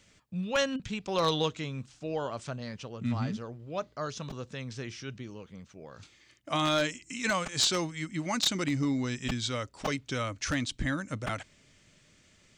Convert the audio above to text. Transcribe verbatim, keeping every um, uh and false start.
When people are looking for a financial advisor, mm-hmm. what are some of the things they should be looking for? Uh, you know, so you, you want somebody who is uh, quite uh, transparent about